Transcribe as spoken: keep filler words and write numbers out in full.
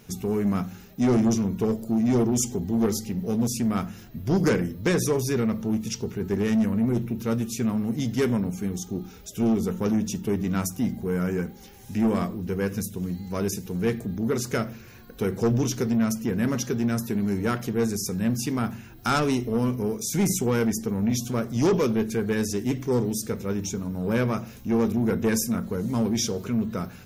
stolovima i o Južnom toku, i o rusko-bugarskim odnosima. Bugari, bez obzira na političko opredeljenje, oni imaju tu tradicionalnu i germanofilsku struju, zahvaljujući toj dinastiji koja je bila u devetnaestom i dvadesetom veku, bugarska, to je Kolburška dinastija, nemačka dinastija, oni imaju jake veze sa Nemcima, ali o, o, svi slojevi stanovništva i oba dve te veze, i proruska, tradicionalno leva, i ova druga desna, koja je malo više okrenuta